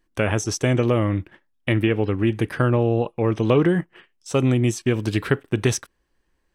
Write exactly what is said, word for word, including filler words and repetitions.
that has to stand alone and be able to read the kernel or the loader suddenly needs to be able to decrypt the disk.